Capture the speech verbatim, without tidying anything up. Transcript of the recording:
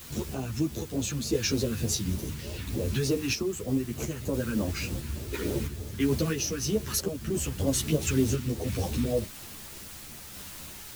à votre propension aussi à choisir la facilité. La deuxième des choses, on est des créateurs d'avalanches. Et autant les choisir parce qu'en plus on transpire sur les autres nos comportements